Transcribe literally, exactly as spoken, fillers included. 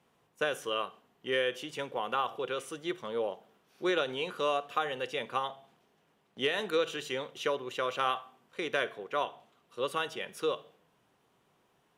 在此，也提醒广大货车司机朋友，为了您和他人的健康，严格执行消毒消杀、佩戴口罩、核酸检测。